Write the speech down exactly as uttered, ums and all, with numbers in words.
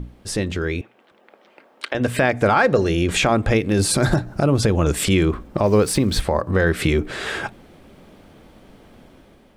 this injury. And the fact that I believe Sean Payton is, I don't want to say one of the few, although it seems far, very few,